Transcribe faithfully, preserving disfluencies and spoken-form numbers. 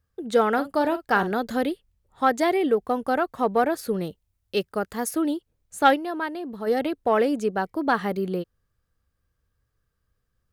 ଜଣଙ୍କର କାନ ଧରି, ହଜାରେ ଲୋକଙ୍କର ଖବର ଶୁଣେ, ଏ କଥା ଶୁଣି, ସୈନ୍ୟମାନେ ଭୟରେ ପଳେଇ ଯିବାକୁ ବାହାରିଲେ ।